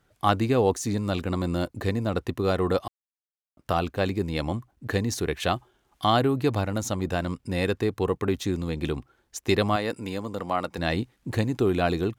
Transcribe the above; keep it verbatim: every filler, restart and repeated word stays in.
അധിക ഓക്സിജൻ നൽകണമെന്ന് ഖനി നടത്തിപ്പുകാരോട് താൽക്കാലിക നിയമം, ഖനി സുരക്ഷ, ആരോഗ്യ ഭരണ സംവിധാനം നേരത്തെ പുറപ്പെടുവിച്ചിരുന്നുവെങ്കിലും സ്ഥിരമായ നിയമനിർമ്മാണത്തിനായി ഖനി തൊഴിലാളികൾ